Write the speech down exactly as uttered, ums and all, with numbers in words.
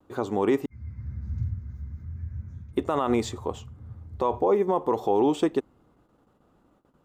χασμορήθηκε. Ήταν ανήσυχος. Το απόγευμα προχωρούσε και